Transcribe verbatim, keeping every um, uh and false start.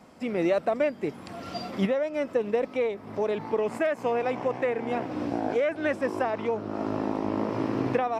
inmediatamente. Y deben entender que por el proceso de la hipotermia es necesario trabajar